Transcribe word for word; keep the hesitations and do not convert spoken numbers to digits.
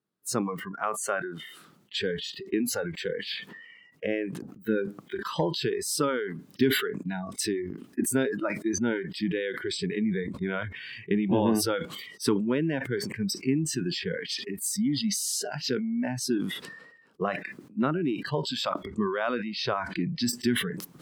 someone from outside of church to inside of church. And the the culture is so different now to, it's no, like there's no Judeo-Christian anything, you know, anymore. Mm-hmm. So so when that person comes into the church, it's usually such a massive, like, not only culture shock, but morality shock and just different.